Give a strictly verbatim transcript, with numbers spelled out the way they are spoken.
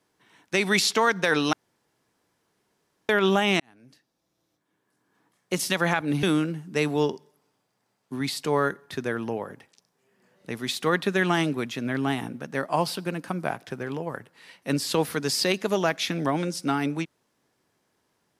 They restored their land. Their land. It's never happened soon. They will restore to their Lord. They've restored to their language and their land, but they're also going to come back to their Lord. And so for the sake of election, Romans nine, we